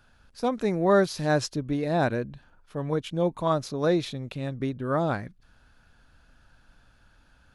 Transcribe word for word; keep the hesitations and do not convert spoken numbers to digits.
Something worse has to be added, from which no consolation can be derived.